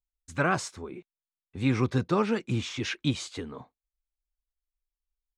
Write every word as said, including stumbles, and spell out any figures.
Здравствуй. Вижу, ты тоже ищешь истину.